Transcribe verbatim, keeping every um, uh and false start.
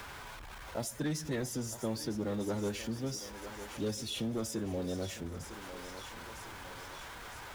As três crianças estão segurando guarda-chuvas e assistindo a cerimônia na chuva.